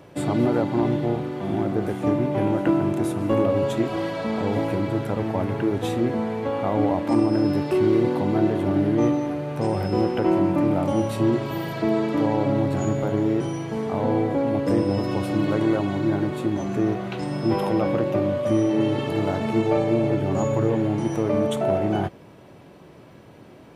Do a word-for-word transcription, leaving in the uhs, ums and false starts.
सामने आपको मुझे देखेबी हेलमेट केमती सुंदर लगुच केमती तार क्वालिटी अच्छी आपण मैंने देखिए कमेंट जनइबे तो हेलमेट केमती लगुच तो मुझे जानीपारि मत बहुत पसंद लगे मुझे जानी मत यूज कलापर केमती लगे जना पड़ो मुझे तो यूज करना।